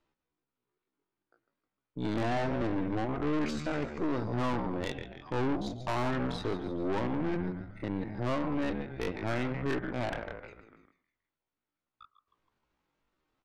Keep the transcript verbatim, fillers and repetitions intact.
Man in motorcycle helmet holds arms of woman in helmet behind her back.